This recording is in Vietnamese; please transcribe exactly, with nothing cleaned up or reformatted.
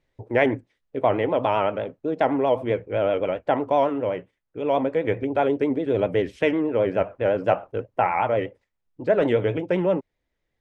nhanh. Thế còn nếu mà bà cứ chăm lo việc uh, gọi là chăm con rồi cứ lo mấy cái việc linh ta linh tinh, ví dụ là vệ sinh rồi giặt uh, giặt tả rồi rất là nhiều việc linh tinh luôn,